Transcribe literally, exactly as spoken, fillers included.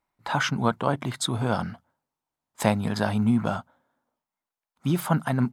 Taschenuhr deutlich zu hören. Thaniel sah hinüber. Wie von einem